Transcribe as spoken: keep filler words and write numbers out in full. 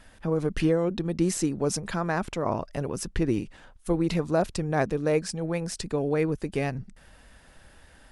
However, Piero de' Medici wasn't come after all, and it was a pity, for we'd have left him neither legs nor wings to go away with again.